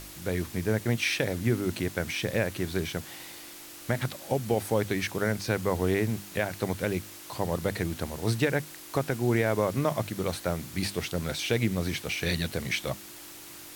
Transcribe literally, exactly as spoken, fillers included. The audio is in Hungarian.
bejutni, de nekem nincs se jövőképem, se elképzelésem. Meg hát abba a fajta iskolarendszerben, ahol én jártam, ott elég hamar bekerültem a rossz gyerek kategóriába, na, akiből aztán biztos nem lesz se gimnazista, se egyetemista.